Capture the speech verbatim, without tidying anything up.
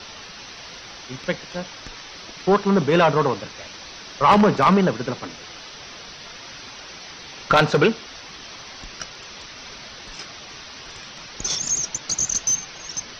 Inspector sir, கோர்ட்ல இருந்து fail ஆர்டரோட வந்திருக்கேன். ராம ஜாமீன்ல விடுதலை பண்ணு. கான்ஸ்டபிள்,